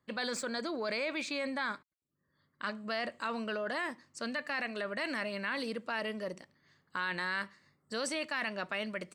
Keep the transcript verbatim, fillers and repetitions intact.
பீர்பல் சொன்னது ஒரே விஷயந்தான், அக்பர் அவங்களோட சொந்தக்காரங்களை விட நிறைய நாள் இருப்பாருங்கிறது. ஆனால் ஜோசியக்காரங்க பயன்படுத்தி